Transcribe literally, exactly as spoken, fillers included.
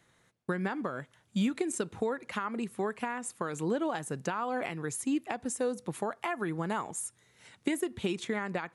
Remember, you can support Comedy Forecast for as little as a dollar and receive episodes before everyone else. Visit patreon.com